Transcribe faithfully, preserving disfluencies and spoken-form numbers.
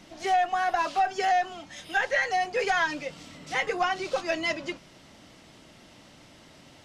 Je mwa bagobyemu ngate nenju yange nebiwandiko byonna ebiji